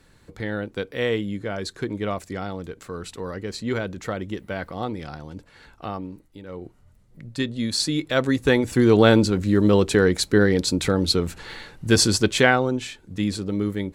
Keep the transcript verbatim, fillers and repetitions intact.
apparent that, A, you guys couldn't get off the island at first, or I guess you had to try to get back on the island. Um, you know, did you see everything through the lens of your military experience in terms of this is the challenge, these are the moving